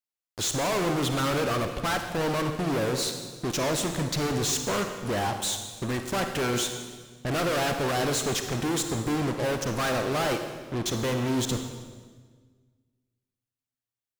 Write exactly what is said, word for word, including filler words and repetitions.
The smaller one was mounted on a platform on wheels, which also contained the spark gaps, the reflectors, and other apparatus which produced the beam of ultraviolet light which had been used to